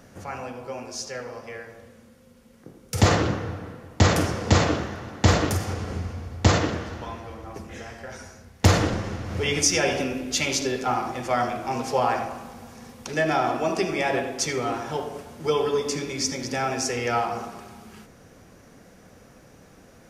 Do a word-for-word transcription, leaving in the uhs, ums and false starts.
Finally, we'll go in the stairwell here. There's a bomb going off in the background. But you can see how you can change the uh, environment on the fly. And then uh, one thing we added to uh, help Will really tune these things down is a uh,